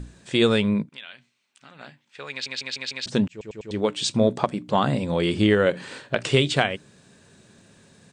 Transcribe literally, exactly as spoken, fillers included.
feeling, you know, I don't know, feeling a, a, a, a, you watch a small puppy playing, or you hear a, a keychain.